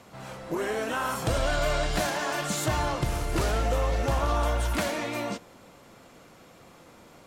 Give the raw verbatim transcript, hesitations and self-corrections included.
When I heard that sound, when the walls came